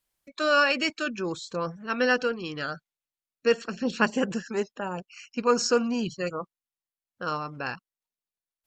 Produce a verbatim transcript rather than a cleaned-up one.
detto- hai detto giusto, la melatonina, per, fa- per farti addormentare, tipo un sonnifero. No, vabbè.